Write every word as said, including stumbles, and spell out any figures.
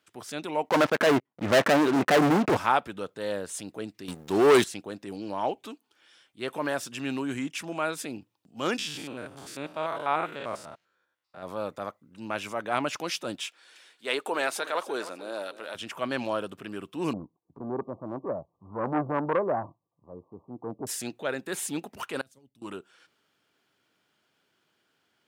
por cento e logo começa a cair. E vai cair, ele cai muito rápido até cinquenta e dois, cinquenta e um alto. E aí começa a diminuir o ritmo, mas assim, antes, né? Você tava lá, tava, tava mais devagar, mas constante. E aí começa aquela coisa, né? A gente com a memória do primeiro turno, o primeiro pensamento é, vamos embrulhar. Vai ser cinquenta e cinco, quarenta e cinco, porque nessa altura